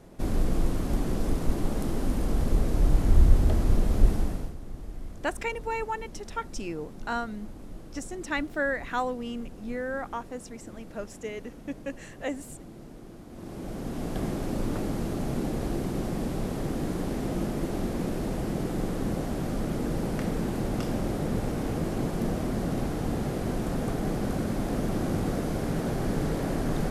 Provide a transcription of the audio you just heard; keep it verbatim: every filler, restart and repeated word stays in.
That's kind of why I wanted to talk to you. Um, just in time for Halloween, your office recently posted a